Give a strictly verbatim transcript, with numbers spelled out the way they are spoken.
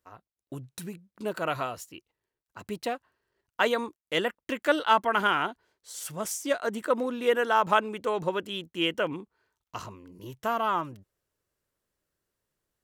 उद्विग्नकरः अस्ति, अपि च अयं एलेक्ट्रिकल् आपणः स्वस्य अधिकमूल्येन लाभान्वितो भवति इत्येतम् अहं नितरां